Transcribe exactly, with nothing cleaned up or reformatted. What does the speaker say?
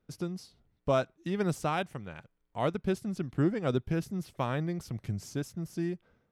Pistons. But even aside from that, are the Pistons improving? Are the Pistons finding some consistency